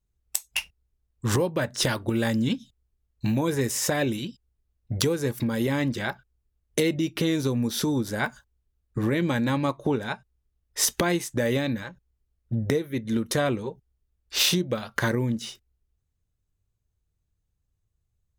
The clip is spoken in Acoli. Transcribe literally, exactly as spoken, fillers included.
Robert Kyagulanyi, Moses Sali, Joseph Mayanja, Eddie Kenzo Musuuza, Rema Namakula, Spice Diana, David Lutalo, Shiba Karungi.